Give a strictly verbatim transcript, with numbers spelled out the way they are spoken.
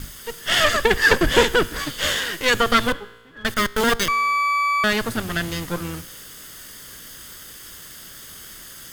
Ja tota, mut joku semmonen niin kun